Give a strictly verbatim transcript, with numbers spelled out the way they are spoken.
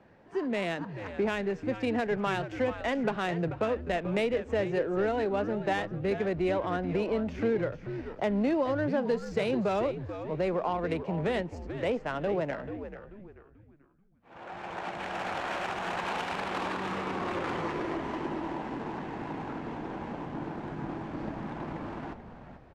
The man behind this fifteen hundred mile trip and behind the boat that made it says it really wasn't that big of a deal on the Intruder. And new owners of the same boat, well, they were already convinced they found a winner.